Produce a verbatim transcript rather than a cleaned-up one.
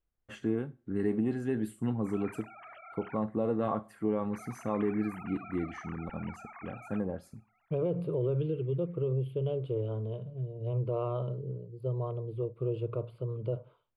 başlığı verebiliriz ve bir sunum hazırlatıp toplantılara daha aktif rol almasını sağlayabiliriz diye, diye düşündüm ben mesela. Sen ne dersin? Evet, olabilir. Bu da profesyonelce yani. E, hem daha e, zamanımızı o proje kapsamında